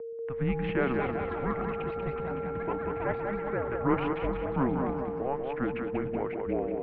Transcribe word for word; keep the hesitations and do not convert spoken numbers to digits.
The vague shadows of the rush through a long stretch of whitewashed walls.